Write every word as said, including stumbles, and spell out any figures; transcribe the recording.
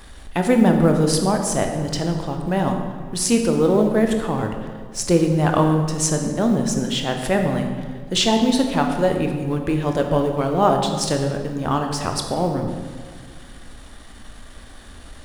Every member of the Smart Set in the ten o'clock mail received a little engraved card stating that owing to sudden illness in the Shad family, the Shad Musicale for that evening would be held at Bolivar Lodge instead of in the Onyx House ballroom.